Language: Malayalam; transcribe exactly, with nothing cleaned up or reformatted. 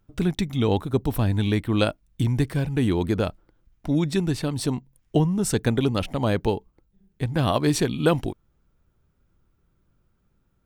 അത്ലറ്റിക് ലോകകപ്പ് ഫൈനലിലേക്കുള്ള ഇന്ത്യക്കാരന്റെ യോഗ്യത പൂജ്യം ദശാംശം ഒന്ന് സെക്കൻഡില് നഷ്ടമായപ്പോ എന്റെ ആവേശെല്ലാം പോയി.